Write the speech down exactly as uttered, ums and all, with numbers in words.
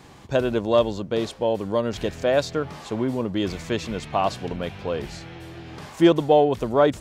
Competitive levels of baseball, the runners get faster, so we want to be as efficient as possible to make plays. Field the ball with the right